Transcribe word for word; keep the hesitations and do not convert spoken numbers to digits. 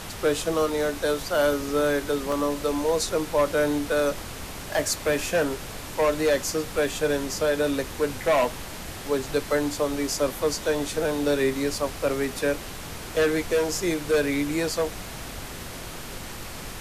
expression on your tips, as uh, it is one of the most important uh, expression for the excess pressure inside a liquid drop, which depends on the surface tension and the radius of curvature. Here we can see if the radius of